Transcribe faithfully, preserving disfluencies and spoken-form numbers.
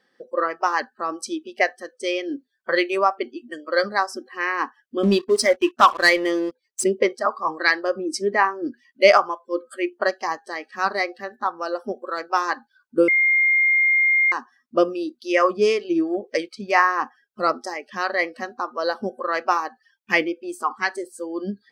หกร้อยบาทพร้อมชี้พิกัดชัดเจนเรียกได้ว่าเป็นอีกหนึ่งเรื่องราวสุดฮาเมื่อมีผู้ใช้ TikTok รายหนึ่งซึ่งเป็นเจ้าของร้านบะหมี่ชื่อดังได้ออกมาโพสต์คลิปประกาศจ่ายค่าแรงขั้นต่ำวันละหกร้อยบาทโดยบะหมี่เกี๊ยวเย่หลิวอยุธยาพร้อมจ่ายค่าแรงขั้นต่ำวันละหกร้อยบาทภายในปีสองพันห้าร้อยเจ็ดสิบ